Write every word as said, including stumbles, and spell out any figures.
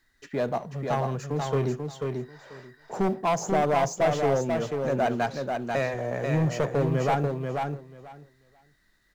bir adam, bir adammışımı söyleyeyim, söyleyeyim. Kum asla ve asla şey olmuyor, ne derler, ne derler, ee, yumuşak olmuyor, ben olmuyor, ben